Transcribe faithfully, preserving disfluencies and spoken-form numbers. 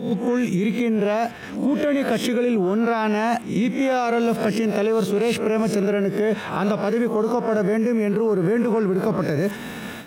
க்குள் இருக்கின்ற கூட்டணி கட்சிகளில் ஒன்றான இபிஆர்எல்எஃப் கட்சியின் தலைவர் சுரேஷ் பிரேமச்சந்திரனுக்கு அந்த பதவி கொடுக்கப்பட வேண்டும் என்று ஒரு வேண்டுகோள் விடுக்கப்பட்டது.